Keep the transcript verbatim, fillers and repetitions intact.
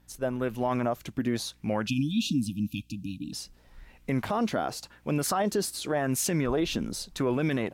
then lived long enough to produce more generations of infected babies. In contrast, when the scientists ran simulations to eliminate